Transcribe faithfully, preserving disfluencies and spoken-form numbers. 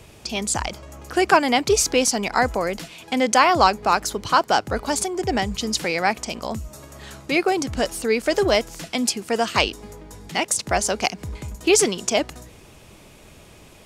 hand side. Click on an empty space on your artboard, and a dialog box will pop up requesting the dimensions for your rectangle. We are going to put three for the width and two for the height. Next, press OK. Here's a neat tip.